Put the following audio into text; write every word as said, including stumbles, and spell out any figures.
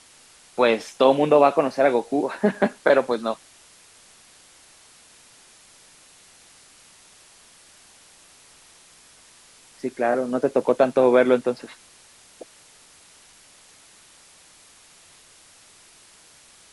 pues todo el mundo va a conocer a Goku, pero pues no. Sí, claro, no te tocó tanto verlo entonces.